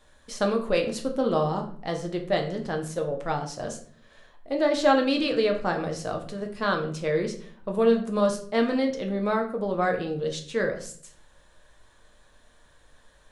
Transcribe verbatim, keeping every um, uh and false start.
some acquaintance with the law as a defendant on civil process, and I shall immediately apply myself to the commentaries of one of the most eminent and remarkable of our English jurists.